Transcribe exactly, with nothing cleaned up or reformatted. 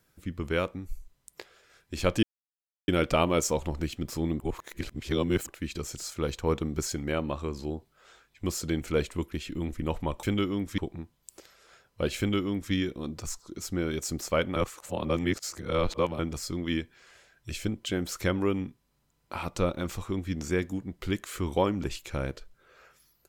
wie bewerten. Ich hatte ihn halt damals auch noch nicht mit so einem Pyramid, wie ich das jetzt vielleicht heute ein bisschen mehr mache, so. Ich müsste den vielleicht wirklich irgendwie nochmal finde irgendwie gucken. Weil ich finde irgendwie, und das ist mir jetzt im zweiten vor anderen Mix, äh, dass irgendwie, ich finde, James Cameron hat da einfach irgendwie einen sehr guten Blick für Räumlichkeit.